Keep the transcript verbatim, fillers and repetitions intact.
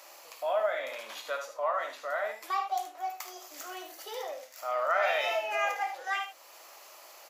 Orange. That's orange, right? My favorite is green too. All right.